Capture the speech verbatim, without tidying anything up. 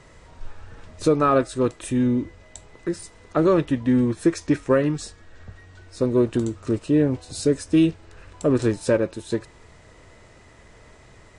So now let's go to, I'm going to do sixty frames. So I'm going to click here to sixty, obviously set it to sixty.